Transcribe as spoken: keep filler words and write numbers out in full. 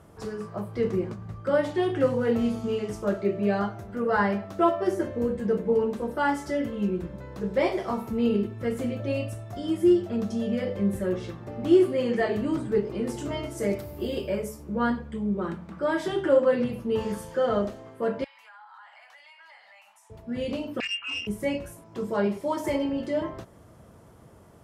of tibia. Kirschner clover leaf nails for tibia provide proper support to the bone for faster healing. The bend of nail facilitates easy anterior insertion. These nails are used with instrument set A S one two one. Kirschner clover leaf nails curve for tibia are available in lengths varying from twenty-six to forty-four centimeters.